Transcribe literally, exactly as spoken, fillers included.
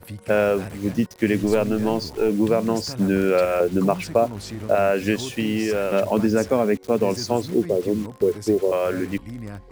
Euh, vous dites que les gouvernances, euh, gouvernances ne, euh, ne marchent pas. Euh, je suis euh, en désaccord avec toi dans le sens où, par exemple, pour, pour euh, le